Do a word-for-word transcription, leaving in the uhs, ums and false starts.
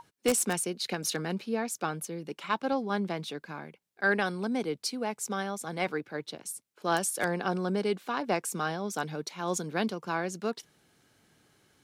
This message comes from N P R sponsor, the Capital One Venture Card. Earn unlimited two x miles on every purchase. Plus, earn unlimited five x miles on hotels and rental cars booked